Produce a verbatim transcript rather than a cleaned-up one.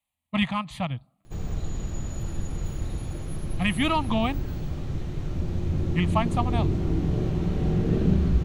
but you can't shut it. And if you don't go in, he'll find someone else.